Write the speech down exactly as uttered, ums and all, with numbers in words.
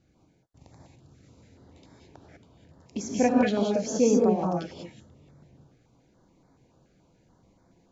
Исправь, пожалуйста, все неполадки.